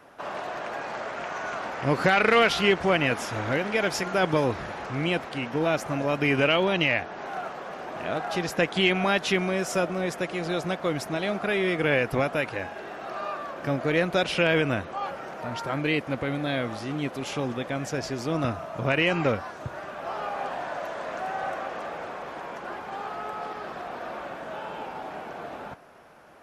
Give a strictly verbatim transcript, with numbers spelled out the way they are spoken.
Ну, хорош японец. Венгера всегда был меткий, глаз на молодые дарования. И вот через такие матчи мы с одной из таких звезд знакомимся. На левом краю играет в атаке конкурент Аршавина. Потому что Андрей, напоминаю, в «Зенит» ушел до конца сезона в аренду.